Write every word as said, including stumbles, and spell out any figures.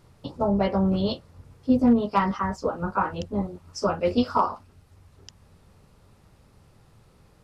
ลงไปตรงนี้พี่จะมีการทาสวนมาก่อนนิดนึงสวนไปที่ขอบ